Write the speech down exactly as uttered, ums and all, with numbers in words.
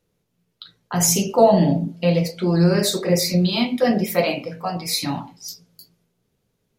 Así como el estudio de su crecimiento en diferentes condiciones.